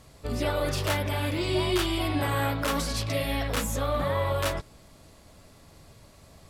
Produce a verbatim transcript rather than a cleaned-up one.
Елочка горит, на кошечке узор.